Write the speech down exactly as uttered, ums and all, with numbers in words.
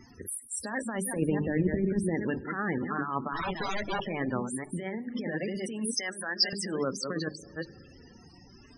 Start by saving thirty-three percent with Prime on all body candles. Then get a fifteen stem bunch of tulips for just